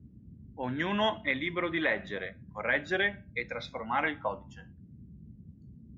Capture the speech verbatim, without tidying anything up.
Ognuno è libero di leggere, correggere e trasformare il codice.